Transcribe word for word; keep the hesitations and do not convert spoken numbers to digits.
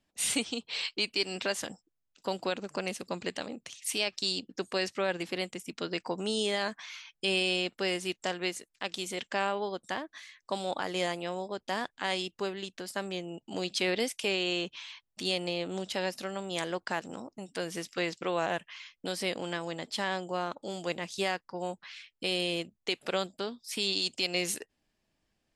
Sí, y tienen razón. Concuerdo con eso completamente. Sí, aquí tú puedes probar diferentes tipos de comida, eh, puedes ir tal vez aquí cerca de Bogotá, como aledaño a Bogotá, hay pueblitos también muy chéveres que tienen mucha gastronomía local, ¿no? Entonces puedes probar, no sé, una buena changua, un buen ajiaco, eh, de pronto, si tienes